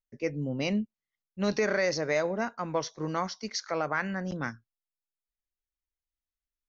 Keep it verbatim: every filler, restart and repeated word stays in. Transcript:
aquest moment no té res a veure amb els pronòstics que la van animar.